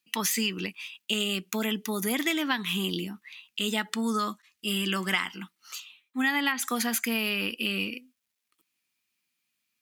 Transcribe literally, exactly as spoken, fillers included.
posible, eh, por el poder del evangelio, ella pudo eh, lograrlo. Una de las cosas que eh,